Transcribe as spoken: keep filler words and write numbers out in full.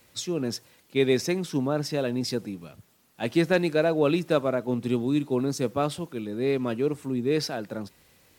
que deseen sumarse a la iniciativa. Aquí está Nicaragua lista para contribuir con ese paso que le dé mayor fluidez al transporte.